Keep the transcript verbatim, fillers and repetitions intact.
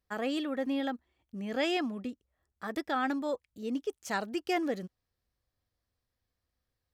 തറയിലുടനീളം നിറയെ മുടി. അത് കാണുമ്പോ എനിക്ക് ഛർദ്ദിക്കാൻ വരുന്നു.